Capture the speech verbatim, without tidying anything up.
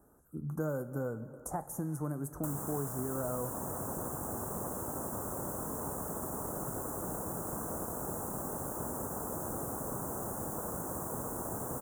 the the Texans when it was twenty-four zero.